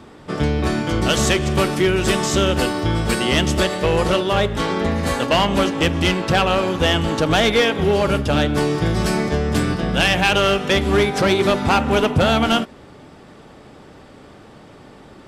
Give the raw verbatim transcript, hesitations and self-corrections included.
A six-foot fuse inserted with the end split for the light. The bomb was dipped in tallow then to make it watertight. They had a big retriever pup with a permanent